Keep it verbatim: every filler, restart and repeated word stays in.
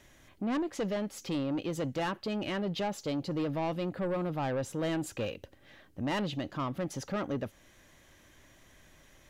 NAMIC's events team is adapting and adjusting to the evolving coronavirus landscape. The management conference is currently the